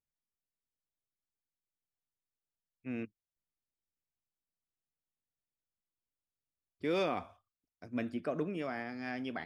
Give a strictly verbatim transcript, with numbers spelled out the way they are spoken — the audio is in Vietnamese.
Ừ, chưa, mình chỉ có đúng như bạn như bạn